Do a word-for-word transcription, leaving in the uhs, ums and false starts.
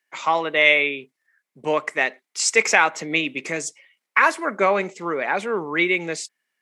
holiday book that sticks out to me, because as we're going through it, as we're reading this